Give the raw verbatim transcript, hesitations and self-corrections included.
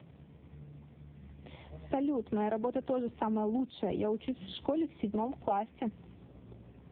Салют, моя работа тоже самая лучшая. Я учусь в школе в седьмом классе.